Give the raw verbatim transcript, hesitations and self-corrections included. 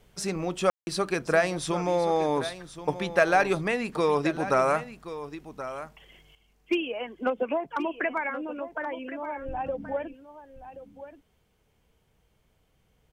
Sin mucho aviso que trae insumos hospitalarios médicos, diputada. Sí, eh, nosotros estamos preparándonos para irnos al aeropuerto.